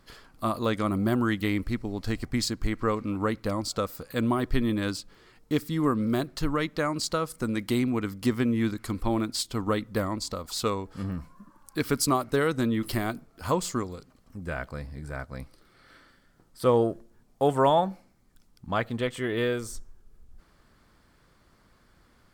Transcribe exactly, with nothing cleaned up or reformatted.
uh, like on a memory game, people will take a piece of paper out and write down stuff. And my opinion is, if you were meant to write down stuff, then the game would have given you the components to write down stuff. So mm-hmm. if it's not there, then you can't house rule it. Exactly, exactly. So overall, my conjecture is